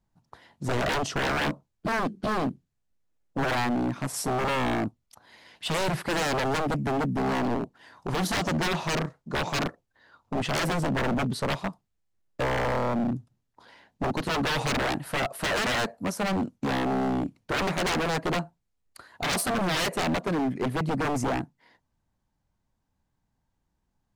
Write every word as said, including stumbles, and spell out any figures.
زهقان شوية ويعني حاسس ان انا مش عارف كده ملان جدا جدا يعني، وفي نفس الوقت الجو حر جو حر ومش عايز انزل بره البيت بصراحة من كتر الجو حر يعني. فايه رايك مثلا يعني تقول لي حاجة اعملها كده؟ انا اصلا من هواياتي عامة الفيديو جيمز يعني.